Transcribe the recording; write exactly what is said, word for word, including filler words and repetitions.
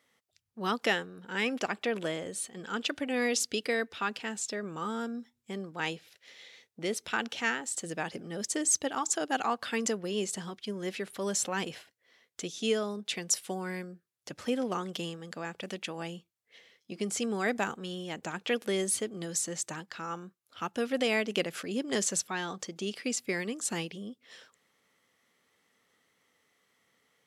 Welcome. I'm Doctor Liz, an entrepreneur, speaker, podcaster, mom, and wife. This podcast is about hypnosis, but also about all kinds of ways to help you live your fullest life, to heal, transform, to play the long game and go after the joy. You can see more about me at d r liz hypnosis dot com. Hop over there to get a free hypnosis file to decrease fear and anxiety,